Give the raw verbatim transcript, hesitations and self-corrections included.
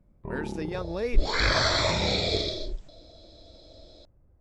Where's the young lady?